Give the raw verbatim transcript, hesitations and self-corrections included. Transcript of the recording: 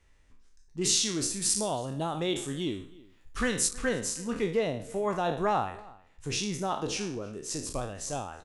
This shoe is too small and not made for you. Prince, prince, look again for thy bride, for she's not the true one that sits by thy side.